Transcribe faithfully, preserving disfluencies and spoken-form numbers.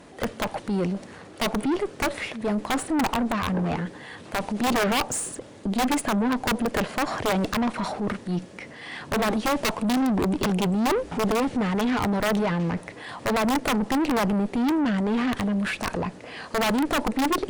التقبيل. تقبيل الطفل بينقسم لأربع أنواع. تقبيل الرأس، دي بيسموها قبلة الفخر، يعني أنا فخور بيك. وبعد كده تقبيل الجبين، وديت معناها أنا راضي عنك. وبعدين تقبيل الوجنتين، معناها أنا مشتاق لك. وبعدين تقبيل